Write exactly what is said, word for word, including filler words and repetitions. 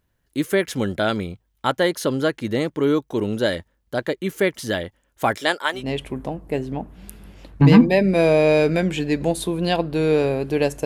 effects म्हणटा आमी, आतां एक समजा कितेंय प्रयोग करूंक जाय, ताका इफॅक्ट्स जाय, फाटल्यान आनीक